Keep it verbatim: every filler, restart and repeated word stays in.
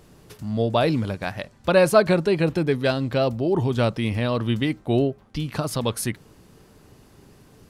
Mobile में लगा है। पर ऐसा करते करते दिव्यांका बोर हो जाती हैं और विवेक को तीखा सबक सिख